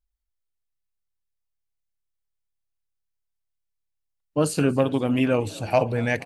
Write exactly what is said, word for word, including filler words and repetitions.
مصر برضو جميلة والصحاب هناك